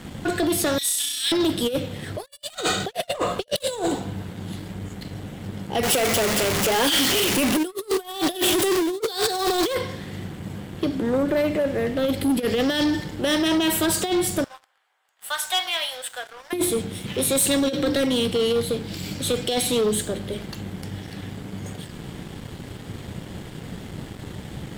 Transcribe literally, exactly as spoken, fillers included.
कभी नहीं किए। अच्छा अच्छा अच्छा अच्छा ये ब्लू ब्लू कहाँ से ऑन हो गया? ये ब्लू लाइट और रेड लाइट क्यों जल रहा है? मैं मैं मैं मैं फर्स्ट टाइम फर्स्ट टाइम यहाँ यूज़ कर रहा हूँ ना इसे इसे इसलिए मुझे पता नहीं है कि ये इसे इसे कैसे यूज़ करते हैं।